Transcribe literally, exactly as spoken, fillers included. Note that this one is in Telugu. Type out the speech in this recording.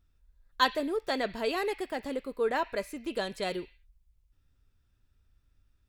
అతను తన భయానక కథలకు కూడా ప్రసిద్ధి గాంచారు.